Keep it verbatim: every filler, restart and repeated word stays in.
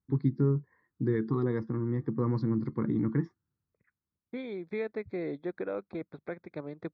poquito de toda la gastronomía que podamos encontrar por ahí, ¿no crees? Sí, fíjate que yo creo que pues prácticamente